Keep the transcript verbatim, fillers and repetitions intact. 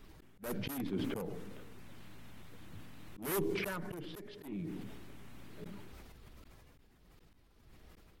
that Jesus told. Luke chapter sixteen.